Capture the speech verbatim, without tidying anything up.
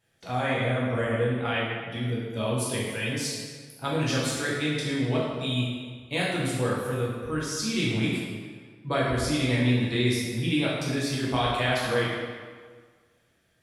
I am Brandon. I do the, the hosting things. I'm going to jump straight into what the anthems were for the preceding week. By preceding, I mean the days leading up to this here podcast, right